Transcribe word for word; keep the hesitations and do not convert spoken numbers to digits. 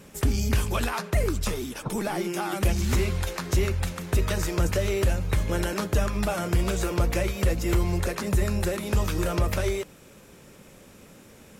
Wala D J, pula itanga Tick, tick, tick nzima staira Mwana notamba, minuza magaira Jero mukati nzenzari novura mafaira